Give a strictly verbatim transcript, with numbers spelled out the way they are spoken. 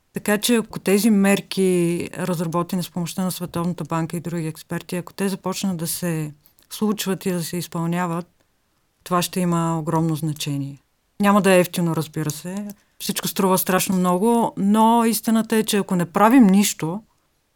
Така че ако тези мерки, разработени с помощта на Световната банка и други експерти, ако те започнат да се случват и да се изпълняват, това ще има огромно значение. Няма да е ефтино, разбира се. Всичко струва страшно много, но истината е, че ако не правим нищо,